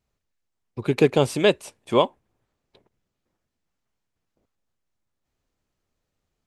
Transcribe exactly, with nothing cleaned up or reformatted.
Faut que quelqu'un s'y mette, tu vois?